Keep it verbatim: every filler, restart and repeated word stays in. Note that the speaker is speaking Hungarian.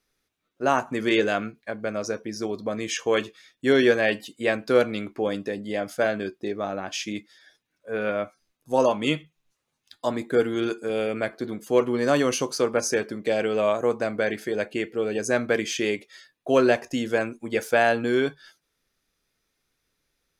látni vélem ebben az epizódban is, hogy jöjjön egy ilyen turning point, egy ilyen felnőtté válási ö, valami, ami körül ö, meg tudunk fordulni. Nagyon sokszor beszéltünk erről a Roddenberry féle képről, hogy az emberiség kollektíven ugye felnő,